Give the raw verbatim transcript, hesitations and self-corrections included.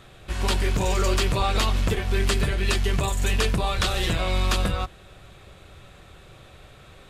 Polo di vaga, trippel ki trebli kien baffin il-bala, yeah.